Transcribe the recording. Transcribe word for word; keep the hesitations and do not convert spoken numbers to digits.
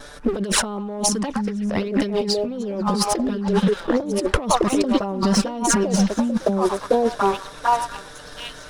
But the far more seductive fate than his miserable stipend was the prospect of boundless license.